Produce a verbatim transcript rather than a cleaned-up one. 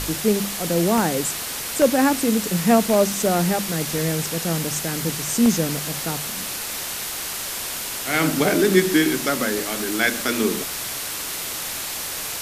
to think otherwise. So perhaps you need to help us, uh, help Nigerians better understand the decision of government. Um, well, let me start by on a lighter note.